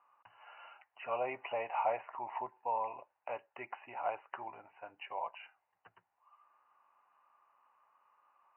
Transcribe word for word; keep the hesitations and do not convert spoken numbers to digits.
Jolley played high school football at Dixie High School in Saint George.